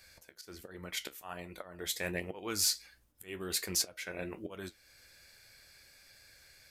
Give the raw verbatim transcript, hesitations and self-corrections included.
Text has very much defined our understanding. What was Weber's conception, and what is